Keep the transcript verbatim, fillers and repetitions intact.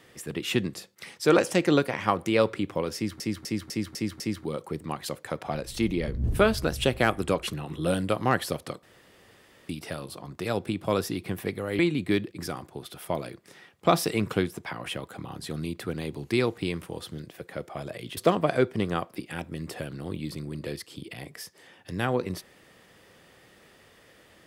is that it shouldn't. So let's take a look at how D L P policies work with Microsoft Copilot Studio. First, let's check out the document on learn dot microsoft dot com. Details on D L P policy configuration, really good examples to follow. Plus, it includes the PowerShell commands you'll need to enable D L P enforcement for Copilot agents. Start by opening up the admin terminal using Windows key X, and now we'll install